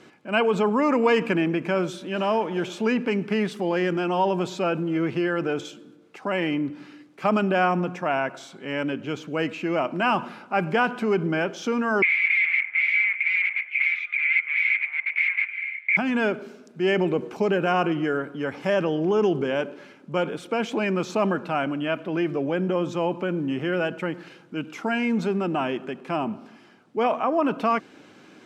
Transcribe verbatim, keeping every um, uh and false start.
And it was a rude awakening because, you know, you're sleeping peacefully and then all of a sudden you hear this train coming down the tracks and it just wakes you up. Now, I've got to admit, sooner or kind of be able to put it out of your, your head a little bit, but especially in the summertime when you have to leave the windows open and you hear that train, the trains in the night that come. Well, I want to talk